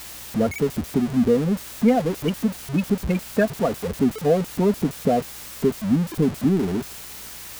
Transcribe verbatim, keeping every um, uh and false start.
Russia for citizen donors? Yeah, they, they could, we could take steps like that. There's all sorts of stuff that you could do